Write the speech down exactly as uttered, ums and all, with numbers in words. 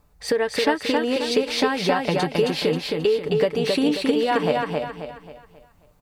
सुरक्षा के लिए शिक्षा या एजुकेशन एक गतिशील क्रिया है।